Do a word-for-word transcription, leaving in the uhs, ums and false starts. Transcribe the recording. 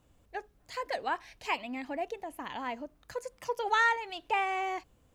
แล้วถ้าเกิดว่าแขกในงานเขาได้กินแต่สาหร่ายเขาเขาจะเขาจะว่าอะไรไหมแก